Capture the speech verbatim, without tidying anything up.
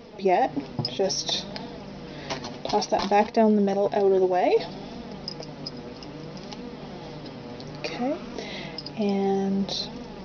yet. Just toss that back down the middle out of the way. Okay, and